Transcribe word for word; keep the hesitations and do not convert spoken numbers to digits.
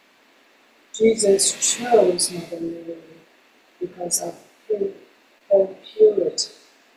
Jesus chose Mother Mary because of her purity.